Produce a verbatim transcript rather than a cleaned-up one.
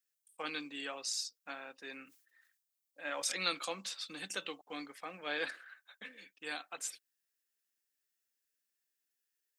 Freundin, die aus äh, den äh, aus England kommt, so eine Hitler-Doku angefangen, weil die hat